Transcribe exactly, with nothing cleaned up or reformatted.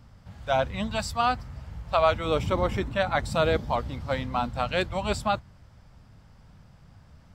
در این قسمت توجه داشته باشید که اکثر پارکینگ های این منطقه دو قسمت